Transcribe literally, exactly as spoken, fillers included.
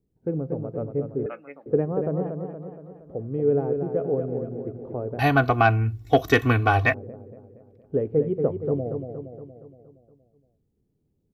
ซึ่งมันส่งมาตอนเที่ยงคืนแสดงว่าตอนนี้ผมมีเวลาที่จะโอนเงินบิตคอยน์ให้มันประมาณ หกเจ็ด หมื่นบาทเนี่ยเหลือแค่ยี่สิบสองชั่วโมง